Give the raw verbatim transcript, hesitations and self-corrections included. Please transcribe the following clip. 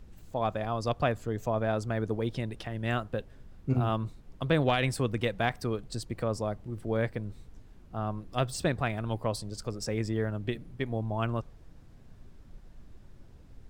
five hours. I played through five hours maybe the weekend it came out, but mm. um, I've been waiting sort of to get back to it just because like with work and um, I've just been playing Animal Crossing just because it's easier and a bit bit more mindless.